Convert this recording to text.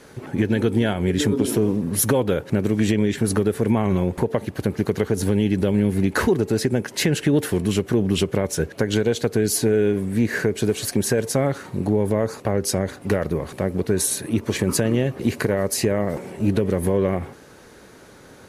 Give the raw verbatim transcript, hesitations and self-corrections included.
Jednego dnia mieliśmy po prostu zgodę, na drugi dzień mieliśmy zgodę formalną. Chłopaki potem tylko trochę dzwonili do mnie, mówili, kurde, to jest jednak ciężki utwór, dużo prób, dużo pracy. Także reszta to jest w ich przede wszystkim sercach, głowach, palcach, gardłach, tak? Bo to jest ich poświęcenie, ich kreacja, ich dobra wola.